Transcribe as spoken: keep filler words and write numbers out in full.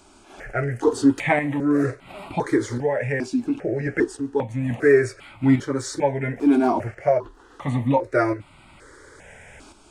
And we've got some kangaroo pockets right here, so you can put all your bits and bobs and your beers when you're trying to smuggle them in and out of a pub because of lockdown.